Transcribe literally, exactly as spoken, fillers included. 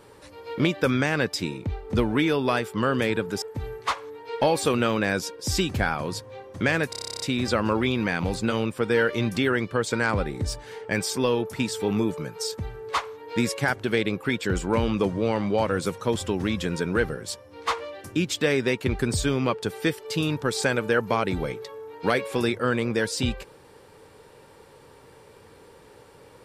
Meet the manatee, the real-life mermaid of the sea. Also known as sea cows, manatees are marine mammals known for their endearing personalities and slow, peaceful movements. These captivating creatures roam the warm waters of coastal regions and rivers. Each day they can consume up to fifteen percent of their body weight, rightfully earning their sea